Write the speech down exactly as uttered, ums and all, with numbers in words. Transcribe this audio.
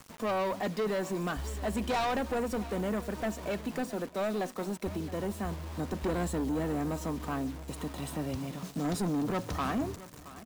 Pro Adidas y más. Así que ahora puedes obtener ofertas épicas sobre todas las cosas que te interesan. No te pierdas el día de Amazon Prime este trece de enero. ¿No eres un miembro Prime?